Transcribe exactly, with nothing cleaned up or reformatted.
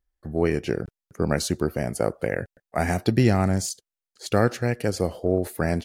Voyager for my super fans out there. I have to be honest, Star Trek as a whole franchise